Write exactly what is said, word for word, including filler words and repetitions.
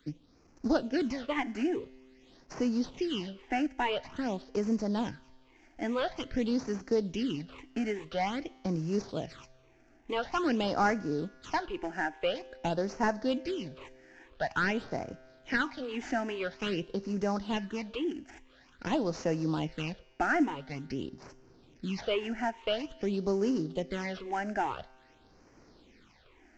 What good does that do? So you see, faith by itself isn't enough. Unless it produces good deeds, it is dead and useless. Now someone may argue, some people have faith, others have good deeds. But I say, how can you show me your faith if you don't have good deeds? I will show you my faith by my good deeds. You say you have faith, for you believe that there is one God.